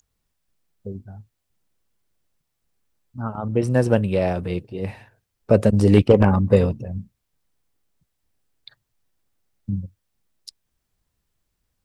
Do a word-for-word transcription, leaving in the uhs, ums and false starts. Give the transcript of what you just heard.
सही कहा। हाँ बिजनेस बन गया है अब एक ये, पतंजलि के नाम पे होता है। हम्म।